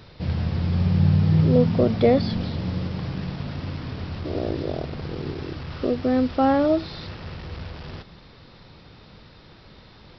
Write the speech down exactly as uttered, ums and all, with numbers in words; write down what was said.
local disk, program files,